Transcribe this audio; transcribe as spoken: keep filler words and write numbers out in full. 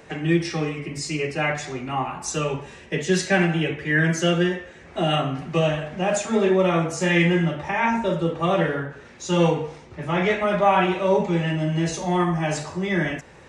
a neutral, you can see it's actually not. So it's just kind of the appearance of it. Um, but that's really what I would say. And then the path of the putter. So if I get my body open and then this arm has clearance,